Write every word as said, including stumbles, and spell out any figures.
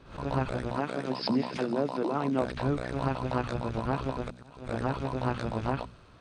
Sniff the love the line of coke.